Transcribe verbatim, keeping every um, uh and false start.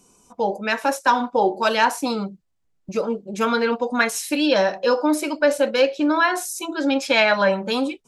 Um pouco, me afastar um pouco, olhar assim de, um- de uma maneira um pouco mais fria, eu consigo perceber que não é simplesmente ela, entende?